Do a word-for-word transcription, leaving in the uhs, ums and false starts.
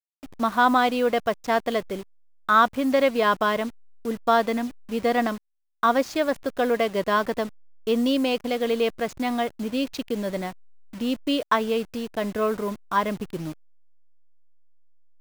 മഹാമാരിയുടെ പശ്ചാത്തലത്തിൽ ആഭ്യന്തര വ്യാപാരം, ഉൽപ്പാദനം, വിതരണം, അവശ്യവസ്തുക്കളുടെ ഗതാഗതം എന്നീ മേഖലകളിലെ പ്രശ്നങ്ങൾ നിരീക്ഷിക്കുന്നതിന് ഡിപിഐഐടി കൺട്രോൾ റൂം ആരംഭിക്കുന്നു.